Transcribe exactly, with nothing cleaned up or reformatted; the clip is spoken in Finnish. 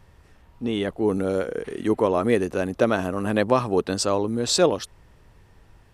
Niin, ja kun Jukolaa mietitään, niin tämähän on hänen vahvuutensa ollut myös selostaa.